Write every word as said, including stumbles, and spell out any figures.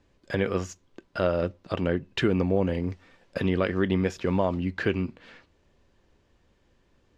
and it was, uh, I don't know, two in the morning, and you like really missed your mum, you couldn't